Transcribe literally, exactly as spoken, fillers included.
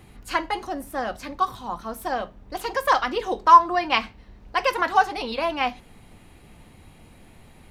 ฉันเป็นคนเสิร์ฟฉันก็ขอเขาเสิร์ฟและฉันก็เสิร์ฟอันที่ถูกต้องด้วยไงแล้วแกจะมาโทษฉันอย่างนี้ได้ไง